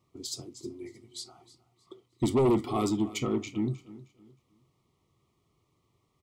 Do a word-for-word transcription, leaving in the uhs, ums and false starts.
My side's the negative side. Because what would positive charge do?